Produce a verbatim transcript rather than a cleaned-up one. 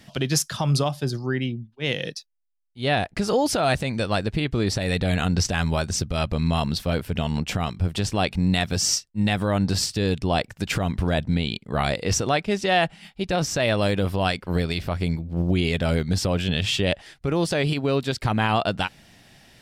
but it just comes off as really weird. Yeah, because also I think that like the people who say they don't understand why the suburban mums vote for Donald Trump have just like never never understood like the Trump red meat, right? It's like his yeah, he does say a load of like really fucking weirdo misogynist shit, but also he will just come out at that